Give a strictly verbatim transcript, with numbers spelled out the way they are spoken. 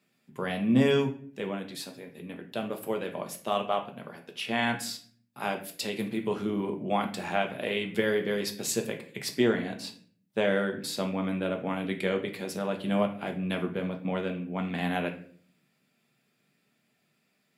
brand new. They want to do something that they've never done before. They've always thought about but never had the chance. I've taken people who want to have a very, very specific experience. There are some women that have wanted to go because they're like, you know what, I've never been with more than one man at a